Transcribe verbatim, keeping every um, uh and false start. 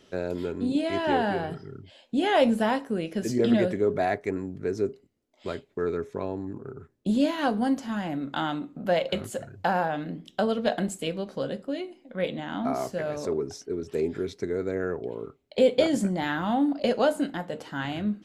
and then Ethiopia. Yeah. Or yeah, exactly, did because you you ever get to know go back and visit like where they're from? Or yeah, one time. Um, but it's okay, um a little bit unstable politically right now. oh, okay. So it So was it was dangerous to go there, or it not is that? now. It wasn't at the Okay. time.